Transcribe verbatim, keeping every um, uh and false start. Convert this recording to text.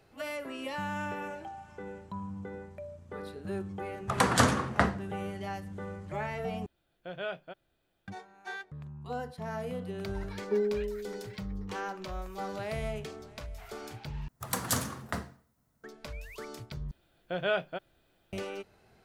where we are. But you look in the way that's driving. Watch how you do. I'm on my way.